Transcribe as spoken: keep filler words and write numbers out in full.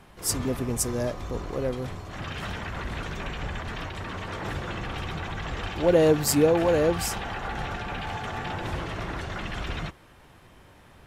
significance of that, but whatever. Whatevs, yo, whatevs.